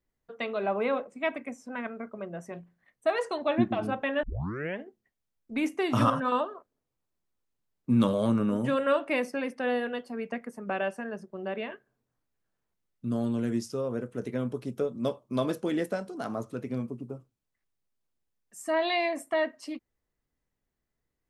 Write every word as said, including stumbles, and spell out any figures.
tengo, la voy a... Fíjate que esa es una gran recomendación. ¿Sabes con cuál me pasó apenas? ¿Viste Ajá. Juno? No, no, no. Juno, que es la historia de una chavita que se embaraza en la secundaria. No, no lo he visto. A ver, platícame un poquito. No, no me spoilees tanto, nada más platícame un poquito. Sale esta chica